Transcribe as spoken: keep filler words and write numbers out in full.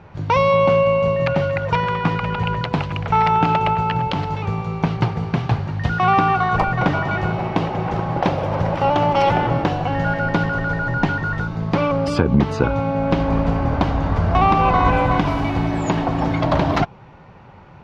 Sedmice.